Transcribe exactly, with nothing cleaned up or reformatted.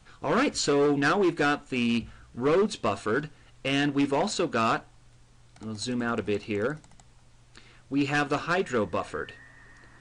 All right, so now we've got the roads buffered, and we've also got, I'll zoom out a bit here, we have the hydro buffered.